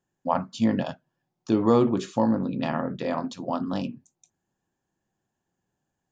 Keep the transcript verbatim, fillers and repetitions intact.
Wantirna, the road which formerly narrowed down to one lane.